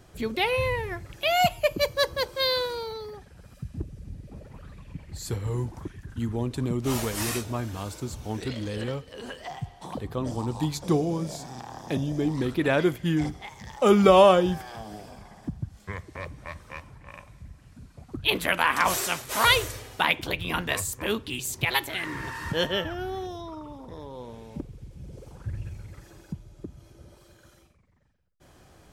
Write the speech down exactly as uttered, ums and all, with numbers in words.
If you dare. So, you want to know the way out of my master's haunted lair? Click on one of these doors, and you may make it out of here alive. Enter the House of Fright by clicking on the spooky skeleton.